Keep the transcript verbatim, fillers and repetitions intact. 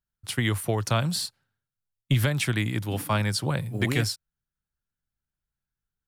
three or four times, eventually it will find its way. Because